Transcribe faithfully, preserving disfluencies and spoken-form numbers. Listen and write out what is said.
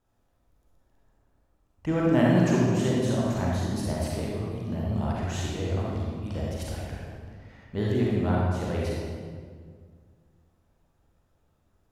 Det var den anden af to udsendelser om fremtidens landskaber i den anden radioserie om liv i landdistrikter. Medvirkende var Therese